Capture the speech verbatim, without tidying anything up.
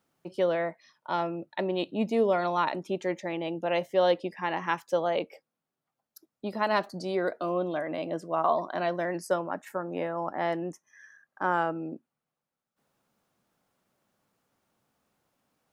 particular, um, I mean, you, you do learn a lot in teacher training, but I feel like you kind of have to like, you kind of have to do your own learning as well. And I learned so much from you. And, um,